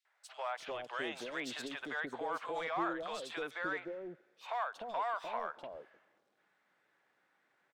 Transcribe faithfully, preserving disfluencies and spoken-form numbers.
Actually brings reaches to the very core of who we are. It goes to the very heart, our heart.